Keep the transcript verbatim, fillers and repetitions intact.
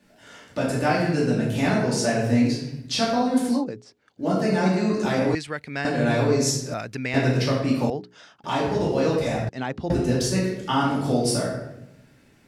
But to dive into the mechanical side of things, check all your fluids. One thing I do, I always recommend and I always uh, demand that the truck be cold. I pull the oil cap and I pull the dipstick on cold start.